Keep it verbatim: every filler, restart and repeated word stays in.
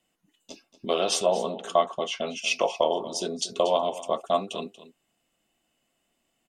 Breslau und Krakau-Częstochow sind dauerhaft vakant und